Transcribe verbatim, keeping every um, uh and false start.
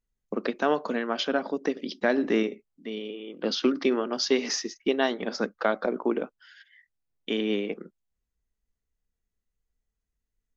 porque estamos con el mayor ajuste fiscal de, de los últimos, no sé, cien años, acá calculo. Eh,